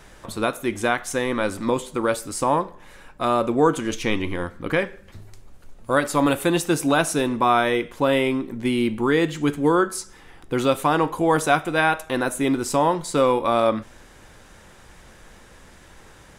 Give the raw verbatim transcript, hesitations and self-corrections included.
So that's the exact same as most of the rest of the song. Uh, the words are just changing here, okay? All right, so I'm gonna finish this lesson by playing the bridge with words. There's a final chorus after that, and that's the end of the song. So, um,